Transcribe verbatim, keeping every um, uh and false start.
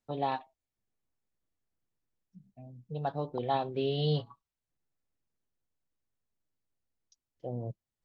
thôi làm. Ừ, nhưng mà thôi cứ làm đi. Ừ.